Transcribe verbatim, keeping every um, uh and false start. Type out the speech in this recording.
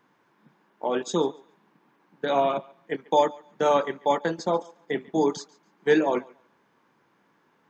Also, the import the importance of imports will all